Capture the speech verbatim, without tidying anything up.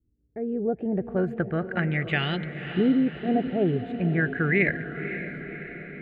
Are you looking to close the book on your job? Maybe turn a page in your career?